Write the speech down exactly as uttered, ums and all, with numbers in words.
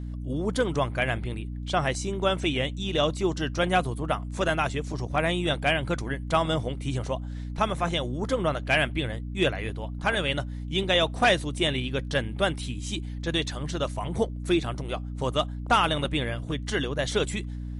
无症状感染病例。上海新冠肺炎医疗救治专家组组长、复旦大学附属华山医院感染科主任张文宏提醒说，他们发现无症状的感染病人越来越多。他认为呢，应该要快速建立一个诊断体系，这对城市的防控非常重要，否则大量的病人会滞留在社区，